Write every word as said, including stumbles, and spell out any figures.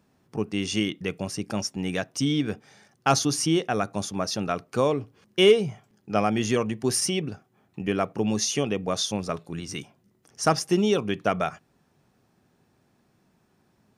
protéger des conséquences négatives associées à la consommation d'alcool et, dans la mesure du possible, de la promotion des boissons alcoolisées. S'abstenir de tabac.